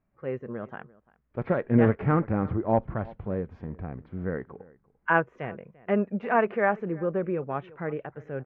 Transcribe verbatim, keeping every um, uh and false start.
plays in real time. That's right. And yeah. there's a countdown, so we all press play at the same time. It's very cool. Outstanding. And out of curiosity, will there be a Watch Party episode